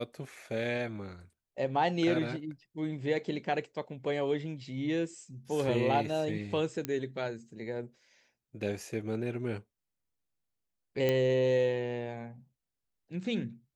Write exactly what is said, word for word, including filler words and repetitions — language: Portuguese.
Boto fé, mano. É maneiro de, Caraca. tipo, em ver aquele cara que tu acompanha hoje em dia, porra, lá Sim, na sim. infância dele quase, tá ligado? Deve ser maneiro mesmo. É... Enfim.